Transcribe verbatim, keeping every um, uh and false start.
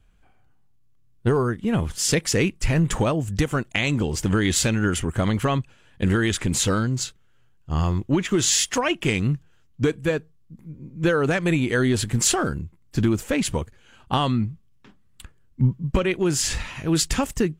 There were, you know, six, eight, ten, twelve different angles the various senators were coming from and various concerns, um, which was striking that, that there are that many areas of concern to do with Facebook. Um, but it was it was tough to